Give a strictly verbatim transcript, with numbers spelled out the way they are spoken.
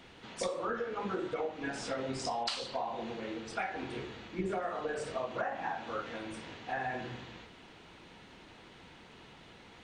But version numbers don't necessarily solve the problem the way you expect them to. These are a list of Red Hat versions, and